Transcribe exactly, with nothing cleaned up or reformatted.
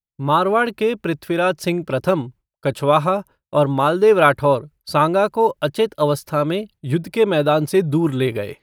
मारवाड़ के पृथ्वीराज सिंह प्रथम, कछवाहा और मालदेव राठौर सांगा को अचेत अवस्था में युद्ध के मैदान से दूर ले गए।